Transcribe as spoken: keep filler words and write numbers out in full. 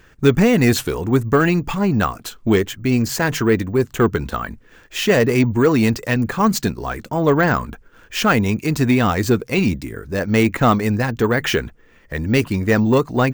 The pan is filled with burning pine knots, which, being saturated with turpentine, shed a brilliant and constant light all around, shining into the eyes of any deer that may come in that direction, and making them look like